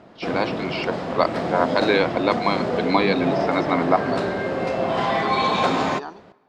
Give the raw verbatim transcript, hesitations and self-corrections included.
تشيلهاش تنشفها، لا خلي خليها بميه بالميه اللي لسه نازله من اللحمه.